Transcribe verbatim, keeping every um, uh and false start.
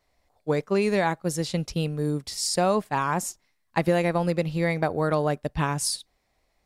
quickly their acquisition team moved so fast. I feel like I've only been hearing about Wordle like the past